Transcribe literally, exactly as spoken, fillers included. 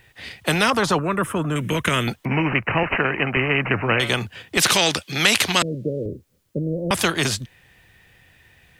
And now there's a wonderful new book on movie culture in the age of Reagan. It's called Make My Day. And the author is